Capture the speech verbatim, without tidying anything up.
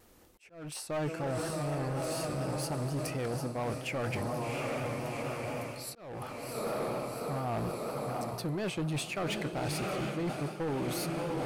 Charge cycle and some details about charging. So, um, to measure discharge capacity, they propose